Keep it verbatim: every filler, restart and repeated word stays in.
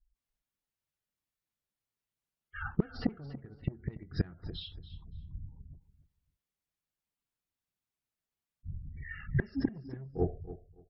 Let's take a look at a few paid examples. This is an example